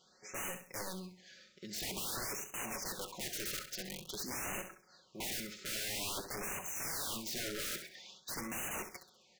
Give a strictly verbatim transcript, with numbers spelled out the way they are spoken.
um, in some almost like a culture shock to me, just not like looking for kind of fans or like some like